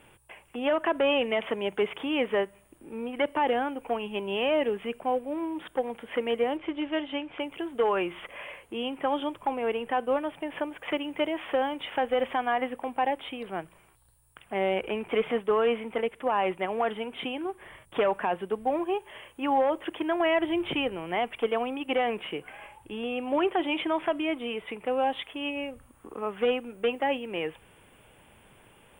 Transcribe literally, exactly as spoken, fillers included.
E eu acabei, nessa minha pesquisa, me deparando com engenheiros e com alguns pontos semelhantes e divergentes entre os dois. E então, junto com o meu orientador, nós pensamos que seria interessante fazer essa análise comparativa é, entre esses dois intelectuais, né? Um argentino, que é o caso do Bunge, e o outro que não é argentino, né? Porque ele é um imigrante. E muita gente não sabia disso, então eu acho que veio bem daí mesmo.